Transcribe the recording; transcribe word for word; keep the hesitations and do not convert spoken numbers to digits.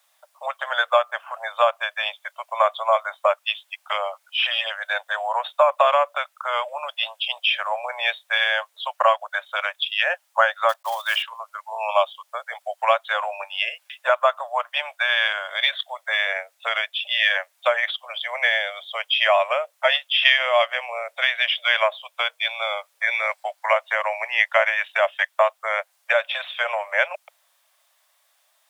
ultimele date furnizate de Institutul Național de Statistică și, evident, Eurostat arată că unul din cinci români este sub pragul de sărăcie, mai exact douăzeci și unu virgulă unu la sută din populația României. Iar dacă vorbim de riscul de sărăcie sau excluziune socială, aici avem treizeci și doi la sută din, din populația României care este afectată de acest fenomen.